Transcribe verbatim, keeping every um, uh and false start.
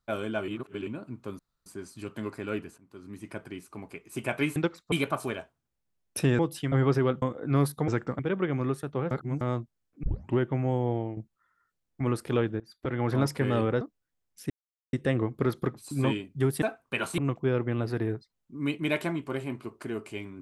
de la violina, entonces yo tengo queloides, entonces mi cicatriz, como que cicatriz sigue para afuera. Sí, es como siempre me pasa igual. No, no es como exacto. Pero porque los tatuajes no, tuve como, como los queloides, pero digamos en las Ok. quemaduras sí, sí tengo, pero es porque no, Sí. yo siento Pero sí, no cuidar bien las heridas. mi- mira que a mí, por ejemplo, creo que en